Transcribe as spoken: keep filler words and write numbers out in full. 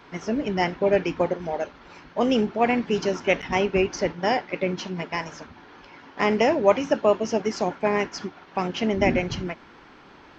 as in in the encoder decoder model. Only important features get high weights at the attention mechanism. And uh, what is the purpose of the softmax function in the attention mechanism?